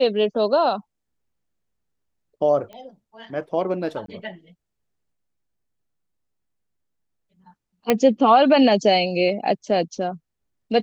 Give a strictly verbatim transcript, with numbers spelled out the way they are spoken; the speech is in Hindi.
फेवरेट होगा। थॉर। मैं थॉर बनना चाहूंगा। अच्छा, थॉर बनना चाहेंगे। अच्छा अच्छा। बट